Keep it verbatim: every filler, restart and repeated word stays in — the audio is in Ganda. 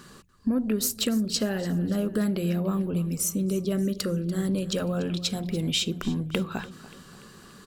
Modus Kye omukyala Munnayuganda eyawangula emisinde gya mita olunaana egya World Championship mu Doha.